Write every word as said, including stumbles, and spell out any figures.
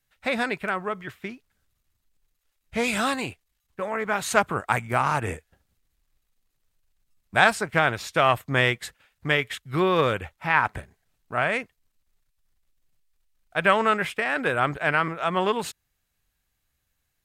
Hey, honey, can I rub your feet? Hey, honey, don't worry about supper. I got it. That's the kind of stuff makes makes good happen, right? I don't understand it. I'm and I'm I'm a little